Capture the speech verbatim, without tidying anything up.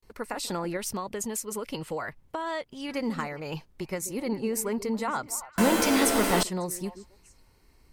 The professional your small business was looking for. But you didn't hire me because you didn't use LinkedIn Jobs. LinkedIn has professionals you...